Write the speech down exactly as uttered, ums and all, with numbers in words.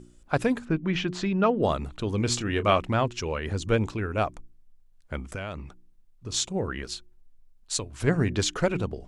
I think that we should see no one till the mystery about Mountjoy has been cleared up. And then the story is so very discreditable.